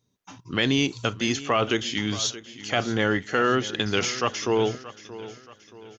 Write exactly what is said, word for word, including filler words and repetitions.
Many of these projects use catenary curves in their structural